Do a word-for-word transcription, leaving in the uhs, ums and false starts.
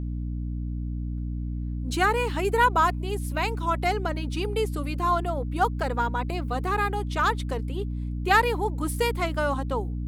જ્યારે હૈદરાબાદની swank hotel મને જિમની સુવિધાઓનો ઉપયોગ કરવા માટે વધારાનો ચાર્જ કરતી ત્યારે હું ગુસ્સે થઈ ગયો હતો.